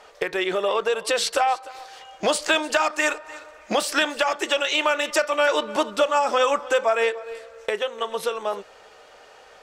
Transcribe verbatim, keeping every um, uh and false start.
এটাই হলো ওদের চেষ্টা। মুসলিম জাতির মুসলিম জাতি যেন ঈমানি চেতনায় উদ্বুদ্ধ না হয়ে উঠতে পারে, এজন্য মুসলমান